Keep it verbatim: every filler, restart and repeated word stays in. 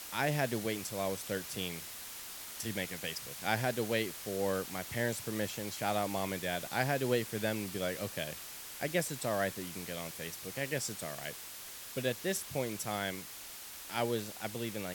I had to wait until I was thirteen to make a Facebook. I had to wait for my parents' permission. Shout out mom and dad. I had to wait for them to be like, okay, I guess it's all right that you can get on Facebook. I guess it's all right. But at this point in time, I was, I believe in like